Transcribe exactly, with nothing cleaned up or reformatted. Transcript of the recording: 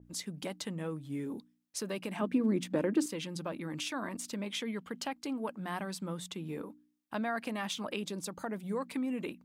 who get to know you, so they can help you reach better decisions about your insurance to make sure you're protecting what matters most to you. American National agents are part of your community,